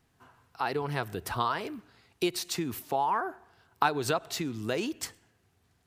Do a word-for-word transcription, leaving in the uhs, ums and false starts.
I don't have the time. It's too far. I was up too late.